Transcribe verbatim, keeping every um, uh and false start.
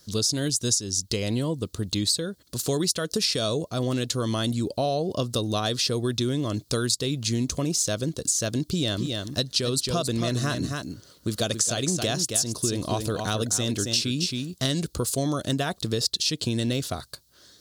Listeners, this is Daniel, the producer. Before we start the show, I wanted to remind you all of the live show we're doing on Thursday, June twenty-seventh at seven p.m. at Joe's, at Joe's Pub in Manhattan. Manhattan. We've got, We've exciting, got exciting guests, guests including, including author, author Alexander, Alexander Chee and performer and activist Shakina Nayfack.